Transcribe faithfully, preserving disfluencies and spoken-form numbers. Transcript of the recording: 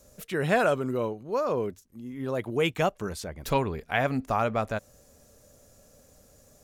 lift your head up and go, whoa, you like wake up for a second. Totally. I haven't thought about that.